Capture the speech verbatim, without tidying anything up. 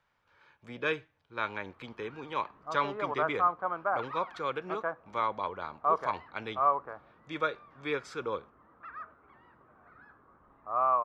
Vì đây là ngành kinh tế mũi nhọn trong kinh tế biển, đóng góp cho đất nước vào bảo đảm quốc phòng an ninh. Vì vậy, việc sửa đổi